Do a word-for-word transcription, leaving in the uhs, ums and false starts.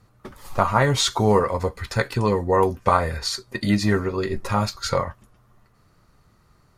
The higher score of a particular world bias, the easier related tasks are.